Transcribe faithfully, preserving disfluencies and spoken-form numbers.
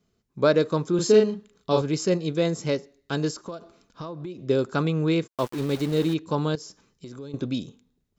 but the confluence of recent events has underscored how big the coming wave of imaginary commerce is going to be.